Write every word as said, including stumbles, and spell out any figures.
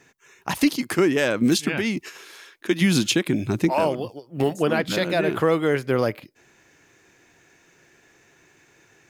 I think you could, yeah. Mister Yeah. B could use a chicken. I think. Oh, that would, when I check out at Kroger's, they're like,